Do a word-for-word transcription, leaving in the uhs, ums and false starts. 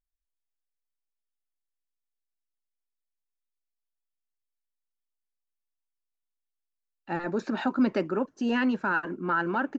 آه، بص، بحكم تجربتي يعني فع- مع الماركت